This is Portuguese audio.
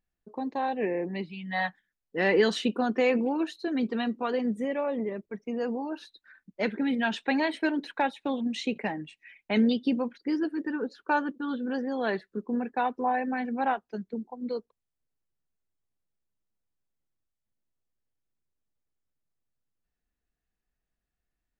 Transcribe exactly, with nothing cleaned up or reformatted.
contar. Imagina, eh, eles ficam até agosto, a mim também podem dizer, olha, a partir de agosto, é porque imagina, os espanhóis foram trocados pelos mexicanos, a minha equipa portuguesa foi tro- trocada pelos brasileiros, porque o mercado lá é mais barato, tanto de um como do outro.